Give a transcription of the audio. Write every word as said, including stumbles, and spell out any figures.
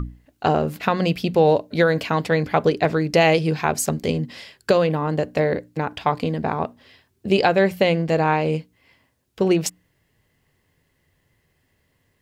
of how many people you're encountering probably every day who have something going on that they're not talking about. The other thing that I believe